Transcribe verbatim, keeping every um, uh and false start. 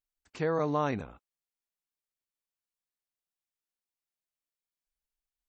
Carolina.